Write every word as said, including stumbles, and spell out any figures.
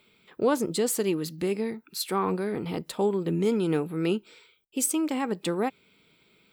It wasn't just that he was bigger, stronger, and had total dominion over me. He seemed to have a direct